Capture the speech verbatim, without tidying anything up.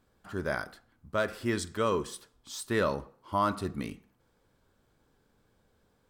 after that, but his ghost still haunted me.